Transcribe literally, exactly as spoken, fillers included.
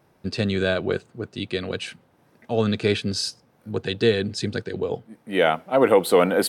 continue that with, with Deacon, which all indications what they did seems like they will. Yeah, I would hope so. And